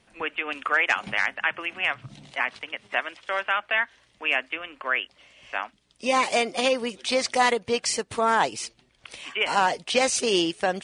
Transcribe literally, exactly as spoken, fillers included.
We're doing great out there. I, I believe we have, I think it's seven stores out there. We are doing great. So yeah, and hey, we just got a big surprise. Yeah. Uh, Jesse from